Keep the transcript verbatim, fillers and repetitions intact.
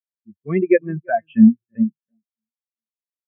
He's going to get an infection. Think,